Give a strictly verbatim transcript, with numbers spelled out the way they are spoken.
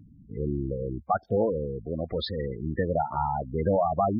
El, el pacto, eh, bueno, pues eh, integra a Geroa Bai,